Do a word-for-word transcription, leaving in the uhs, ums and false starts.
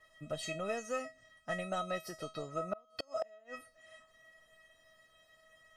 בשינוי הזה אני מאמצת אותו, ומאותו ערב